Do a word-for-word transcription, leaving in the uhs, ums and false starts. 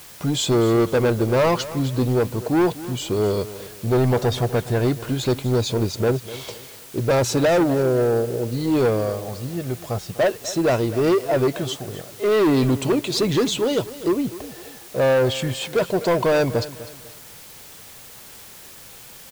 Plus euh, pas mal de marche, plus des nuits un peu courtes, plus euh, une alimentation pas terrible, plus l'accumulation des semaines. Et ben c'est là où on, on, dit, euh, on se dit le principal, c'est d'arriver avec le sourire. Et le truc, c'est que j'ai le sourire. Et oui, euh, je suis super content quand même parce que